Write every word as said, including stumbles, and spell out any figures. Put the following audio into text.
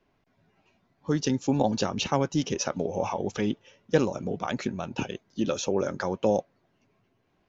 去政府網站抄一啲其實無可厚非，一來無版權問題，二來數量夠多